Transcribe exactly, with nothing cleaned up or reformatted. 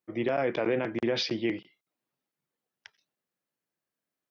dira eta denak dira zilegi.